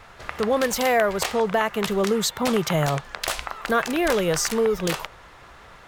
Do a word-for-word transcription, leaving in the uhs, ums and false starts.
The woman's hair was pulled back into a loose ponytail, not nearly as smoothly